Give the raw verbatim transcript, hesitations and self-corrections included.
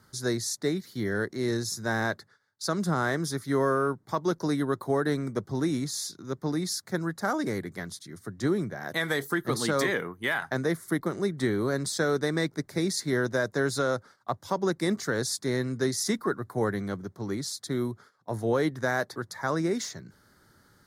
As they state here is that sometimes if you're publicly recording the police, the police can retaliate against you for doing that. And they frequently and so, do, yeah. And they frequently do. And so they make the case here that there's a, a public interest in the secret recording of the police to avoid that retaliation.